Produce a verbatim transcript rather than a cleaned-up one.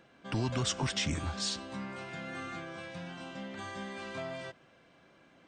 Tudo às cortinas.